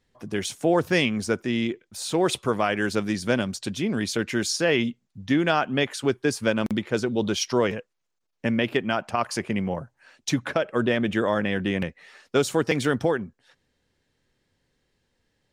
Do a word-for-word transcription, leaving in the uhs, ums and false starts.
that there's four things that the source providers of these venoms to gene researchers say do not mix with this venom because it will destroy it and make it not toxic anymore to cut or damage your R N A or D N A. Those four things are important.